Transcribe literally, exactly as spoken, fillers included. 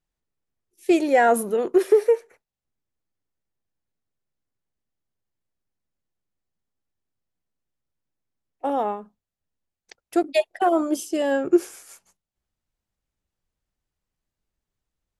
Fil yazdım. Aa, çok geç kalmışım.